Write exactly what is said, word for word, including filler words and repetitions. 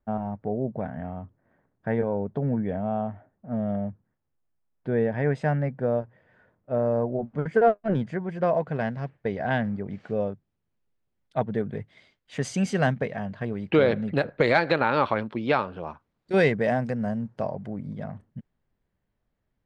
啊、博物馆呀、还有动物园啊，嗯，对，还有像那个，呃，我不知道你知不知道奥克兰它北岸有一个，啊，不对不对，是新西兰北岸，它有一个对，那那个，北岸跟南岸好像不一样，是吧？对，北岸跟南岛不一样。